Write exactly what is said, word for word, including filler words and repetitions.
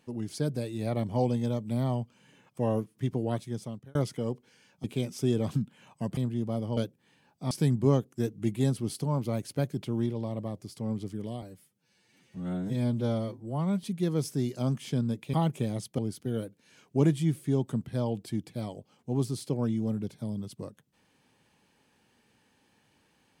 that we've said that yet. I'm holding it up now for people watching us on Periscope. You can't see it on our page to you by the whole. But interesting book that begins with storms. I expected to read a lot about the storms of your life. Right. And uh, why don't you give us the unction that came podcast, Holy Spirit? What did you feel compelled to tell? What was the story you wanted to tell in this book?